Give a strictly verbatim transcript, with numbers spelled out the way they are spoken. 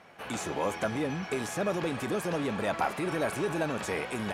Y su voz también, el sábado veintidós de noviembre a partir de las diez de la noche en la